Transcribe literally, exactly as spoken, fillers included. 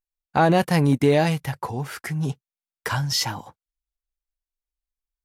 あなたに出会えた幸福に感謝を。